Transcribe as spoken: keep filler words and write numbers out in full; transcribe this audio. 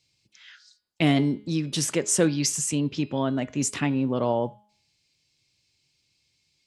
And you just get so used to seeing people in like these tiny little